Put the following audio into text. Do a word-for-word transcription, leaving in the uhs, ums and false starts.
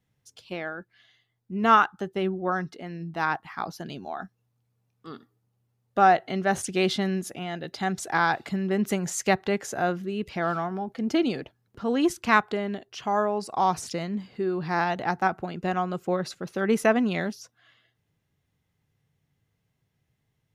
care, not that they weren't in that house anymore. Mm. But investigations and attempts at convincing skeptics of the paranormal continued. Police Captain Charles Austin, who had at that point been on the force for thirty-seven years,